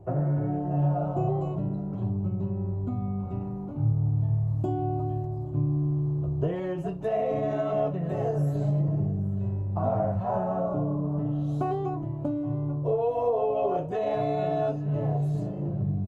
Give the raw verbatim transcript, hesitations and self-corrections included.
There's a dampness in our house. Oh, a dampness in